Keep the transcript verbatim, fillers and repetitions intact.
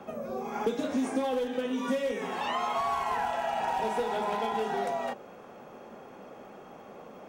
de toute l'histoire de l'humanité.